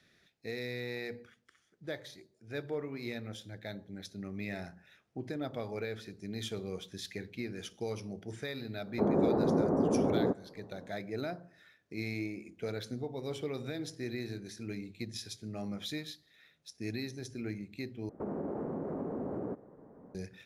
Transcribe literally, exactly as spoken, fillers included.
Ε, εντάξει, δεν μπορεί η Ένωση να κάνει την αστυνομία ούτε να απαγορεύσει την είσοδο στις κερκίδες κόσμου που θέλει να μπει πηδώντας τους φράκτες και τα κάγκελα. Η, το ερασιτεχνικό ποδόσφαιρο δεν στηρίζεται στη λογική της αστυνόμευσης, στηρίζεται στη λογική του